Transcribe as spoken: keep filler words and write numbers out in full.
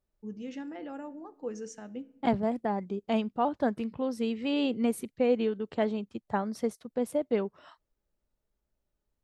por dia já melhora alguma coisa, sabe? É verdade, é importante, inclusive nesse período que a gente tá, não sei se tu percebeu,